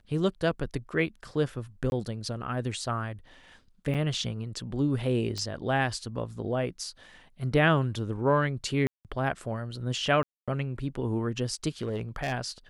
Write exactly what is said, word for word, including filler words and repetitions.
He looked up at the great cliff of buildings on either side, vanishing into blue haze at last above the lights, and down to the roaring tiers of platforms and the shouting running people who were gesticulating past.